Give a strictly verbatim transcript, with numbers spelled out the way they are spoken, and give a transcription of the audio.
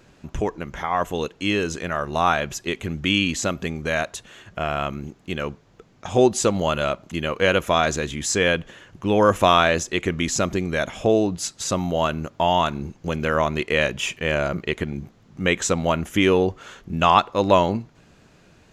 important and powerful it is in our lives, it can be something that, um, you know, holds someone up, you know, edifies, as you said, glorifies. It can be something that holds someone on when they're on the edge. Um, it can make someone feel not alone.